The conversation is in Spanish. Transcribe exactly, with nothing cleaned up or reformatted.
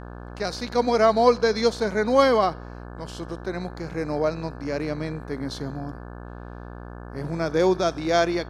que así como el amor de Dios se renueva, nosotros tenemos que renovarnos diariamente en ese amor. Es una deuda diaria que